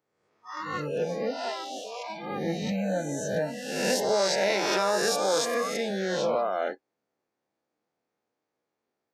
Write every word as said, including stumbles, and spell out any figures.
Hey, John, this boy's fifteen years old.